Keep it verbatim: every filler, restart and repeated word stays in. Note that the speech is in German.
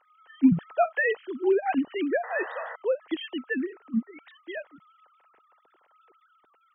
Die Sache ist sowohl Anfänger als auch Fortgeschrittene unterwegs werden.